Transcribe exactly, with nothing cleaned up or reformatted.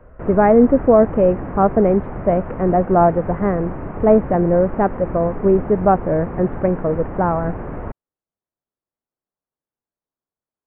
Divide into four cakes half an inch thick and as large as a hand. Place them in a receptacle, grease with butter, and sprinkle with flour.